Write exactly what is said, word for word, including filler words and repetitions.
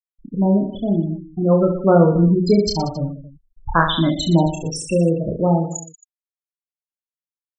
The moment came and overflowed, and he did tell her, passionate, tumultuous story that it was.